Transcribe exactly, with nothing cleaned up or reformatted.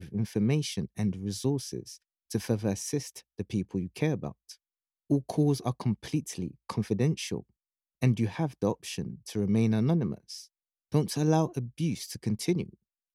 with information and resources to further assist the people you care about. All calls are completely confidential, and you have the option to remain anonymous. Don't allow abuse to continue.